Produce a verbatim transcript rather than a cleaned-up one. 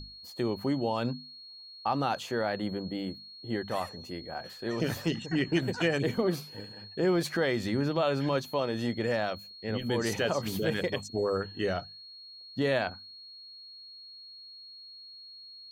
Stu, if we won, I'm not sure I'd even be here talking to you guys. It was, it was, it was crazy. It was about as much fun as you could have in You've a forty hour span. Before, yeah, yeah.